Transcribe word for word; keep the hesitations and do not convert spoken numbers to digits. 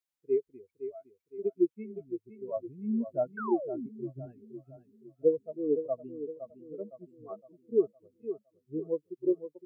Переключение между приложениями также узнаете. Голосовое управление компьютером и смарт-устройством. Вы можете просто